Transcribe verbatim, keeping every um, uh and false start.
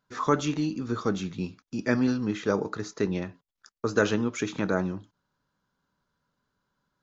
Wchodzili i wychodzili, i Emil myślał o Krystynie, o zdarzeniu przy śniadaniu.